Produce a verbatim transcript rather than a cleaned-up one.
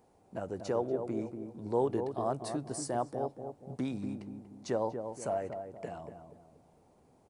Now the gel will be loaded onto the sample bead, gel side down.